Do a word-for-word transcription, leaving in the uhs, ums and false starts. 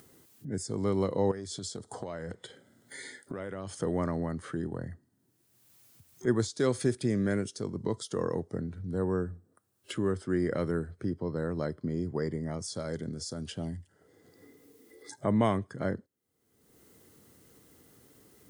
It's a little oasis of quiet right off the one oh one freeway. It was still fifteen minutes till the bookstore opened. There were two or three other people there like me, waiting outside in the sunshine. A monk, I...